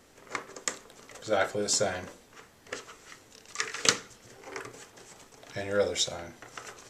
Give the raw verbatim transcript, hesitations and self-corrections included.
Exactly the same. And your other side.